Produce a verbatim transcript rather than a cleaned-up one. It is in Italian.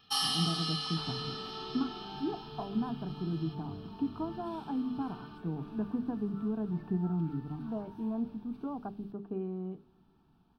Andavo ad ascoltare. Ma io ho un'altra curiosità. Che cosa hai imparato da questa avventura di scrivere un libro? Beh, innanzitutto ho capito che